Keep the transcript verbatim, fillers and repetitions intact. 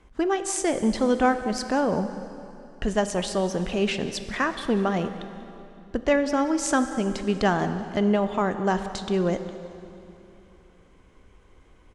We might sit until the darkness go, possess our souls in patience, perhaps we might, but there is always something to be done and no heart left to do it.